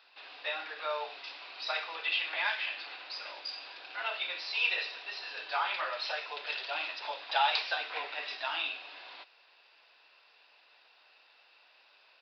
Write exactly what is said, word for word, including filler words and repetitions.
they undergo cycloaddition reactions with themselves. I don't know if you can see this, but this is a dimer of cyclopentadiene. It's called dicyclopentadiene.